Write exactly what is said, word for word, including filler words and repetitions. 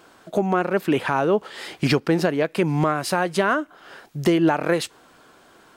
poco más reflejado, y yo pensaría que más allá de la responsabilidad